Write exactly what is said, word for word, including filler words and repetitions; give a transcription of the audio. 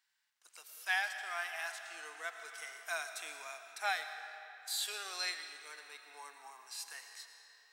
But the faster I ask you to replicate, uh, to uh, type, sooner or later you're going to make more and more mistakes.